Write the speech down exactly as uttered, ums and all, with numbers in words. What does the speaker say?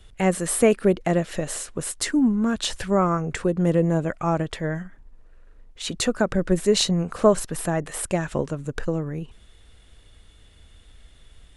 as the sacred edifice was too much thronged to admit another auditor. She took up her position close beside the scaffold of the pillory.